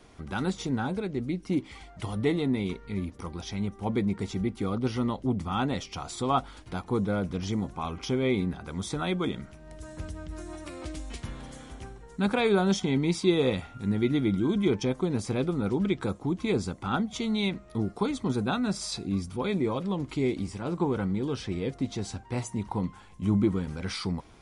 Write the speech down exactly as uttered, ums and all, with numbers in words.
Danas će nagrade biti dodeljene i proglašenje pobednika će biti održano u dvanaest časova, tako da držimo palčeve i nadamo se najboljem. Na kraju današnje emisije Nevidljivi ljudi očekuje nas redovna rubrika Kutija za pamćenje, u kojoj smo za danas izdvojili odlomke iz razgovora Miloša Jeftića sa pesnikom Ljubivojem Ršumom.